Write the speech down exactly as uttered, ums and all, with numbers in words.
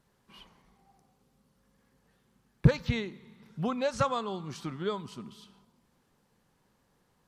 Peki bu ne zaman olmuştur biliyor musunuz?